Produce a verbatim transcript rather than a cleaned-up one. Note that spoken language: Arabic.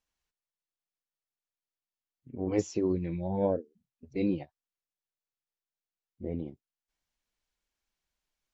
وميسي ونيمار. دنيا دنيا.